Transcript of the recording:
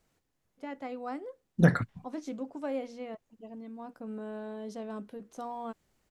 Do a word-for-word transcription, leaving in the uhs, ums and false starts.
J'étais à Taïwan. D'accord. En fait, j'ai beaucoup voyagé euh, ces derniers mois, comme euh, j'avais un peu de temps.